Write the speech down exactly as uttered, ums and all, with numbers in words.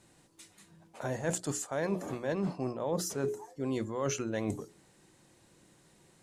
I have to find the man who knows that universal language.